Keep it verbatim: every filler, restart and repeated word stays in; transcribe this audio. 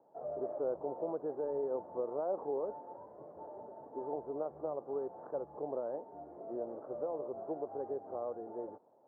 Dit is uh, Komkommer T V op Ruigoord. Dit is onze nationale poëet Gerrit Komrij, die een geweldige dondertrek heeft gehouden in deze